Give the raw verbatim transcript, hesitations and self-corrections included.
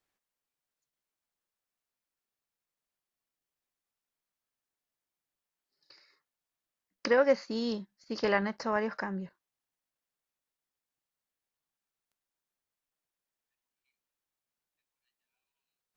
Creo que sí, sí que le han hecho varios cambios.